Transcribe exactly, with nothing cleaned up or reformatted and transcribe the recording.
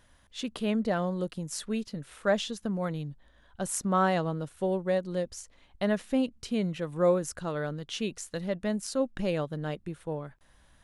She came down looking sweet and fresh as the morning, a smile on the full red lips, and a faint tinge of rose color on the cheeks that had been so pale the night before.